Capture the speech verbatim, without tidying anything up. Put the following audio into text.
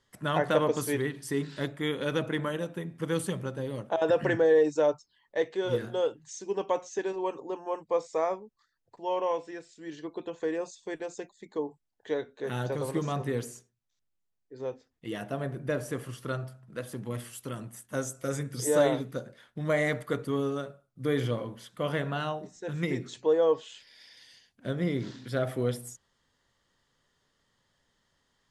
Não, que à que estava para para subir. subir, sim. A, que, a da primeira tem, perdeu sempre até agora. Ah, da primeira, exato. É que Yeah. na, de segunda para a terceira do ano, lembro-me ano passado que o Lourosa ia subir, jogou contra o Feirense, o Feirense é que ficou, que já, que Ah, já estava na conseguiu segunda. manter-se. Exato. Yeah, também deve ser frustrante, deve ser bem frustrante. Estás, estás em Yeah. terceiro, tá- uma época toda, dois jogos, correm E mal, ser fedido amigo, dos playoffs. amigo, já foste.